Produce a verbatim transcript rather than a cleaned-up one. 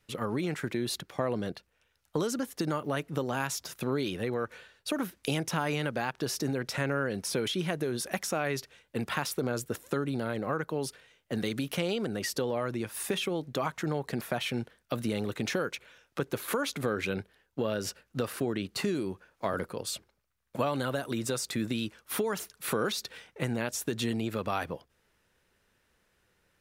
are reintroduced to Parliament, Elizabeth did not like the last three. They were sort of anti-Anabaptist in their tenor, and so she had those excised and passed them as the thirty-nine Articles, and they became, and they still are, the official doctrinal confession of the Anglican Church. But the first version was the forty-two Articles. Well, now that leads us to the fourth first, and that's the Geneva Bible.